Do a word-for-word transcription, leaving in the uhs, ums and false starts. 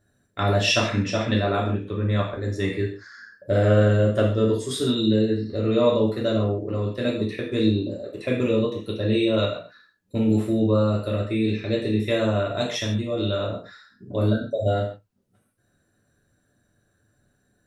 على الشحن، شحن الألعاب الإلكترونية وحاجات زي كده. آه طب بخصوص ال- ال- الرياضة وكده، لو لو قلت لك بتحب ال... بتحب الرياضات القتالية، كونج فو بقى، كاراتيه، الحاجات اللي فيها أكشن دي، ولا ولا أنت؟